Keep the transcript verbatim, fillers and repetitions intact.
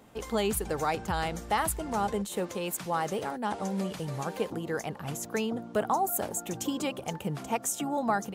Right place at the right time, Baskin-Robbins showcased why they are not only a market leader in ice cream, but also strategic and contextual marketing